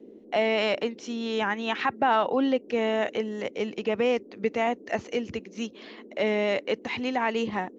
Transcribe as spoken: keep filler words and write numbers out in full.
آآ أنتِ يعني حابة أقول لِك ال الإجابات بتاعة أسئلتِك دي، آآ التحليل عليها